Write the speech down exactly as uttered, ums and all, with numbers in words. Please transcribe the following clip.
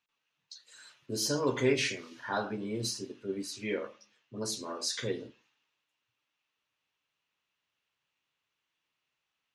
The same location had been used the previous year, on a smaller scale.